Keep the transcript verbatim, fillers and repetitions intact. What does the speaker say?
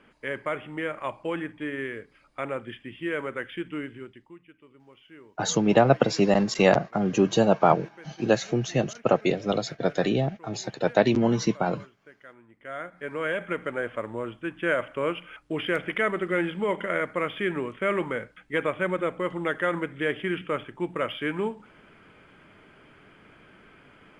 ε, υπάρχει μια απόλυτη αναντιστοιχία μεταξύ του ιδιωτικού και του δημοσίου. Assumirà la presidència el jutge de pau i les funcions pròpies de la secretaria el secretari municipal. Ενώ έπρεπε να εφαρμόζεται και αυτός, ουσιαστικά με τον κανονισμό πρασίνου θέλουμε για τα θέματα που έχουν να κάνουν με τη διαχείριση του αστικού πρασίνου